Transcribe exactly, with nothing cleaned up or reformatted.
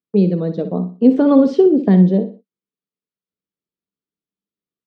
Miydim acaba? İnsan alışır mı sence?